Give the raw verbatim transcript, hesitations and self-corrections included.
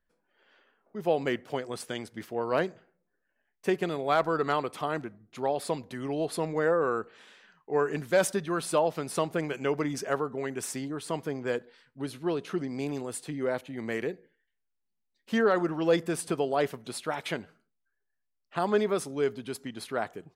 We've all made pointless things before, right? Taken an elaborate amount of time to draw some doodle somewhere, or, or invested yourself in something that nobody's ever going to see, or something that was really truly meaningless to you after you made it. Here I would relate this to the life of distraction. How many of us live to just be distracted?